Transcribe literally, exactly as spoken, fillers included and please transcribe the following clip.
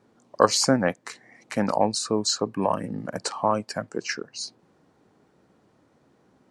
Arsenic can also sublime at high temperatures.